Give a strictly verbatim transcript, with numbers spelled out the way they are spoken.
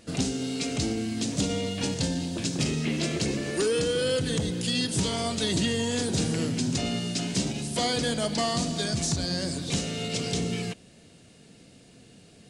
Well, he keeps on the hill, fighting among themselves.